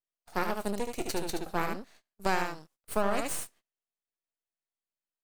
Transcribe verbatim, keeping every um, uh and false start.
khóa học phân tích thị trường chứng khoán và Forex.